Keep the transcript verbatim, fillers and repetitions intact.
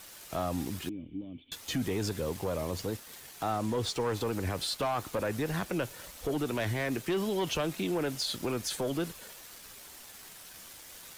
um, launched two days ago, quite honestly. Um, most stores don't even have stock, but I did happen to hold it in my hand. It feels a little chunky when it's when it's folded.